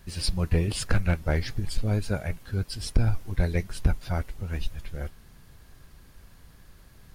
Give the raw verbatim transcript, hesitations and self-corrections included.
dieses Modells kann dann beispielsweise ein kürzester oder längster Pfad berechnet werden.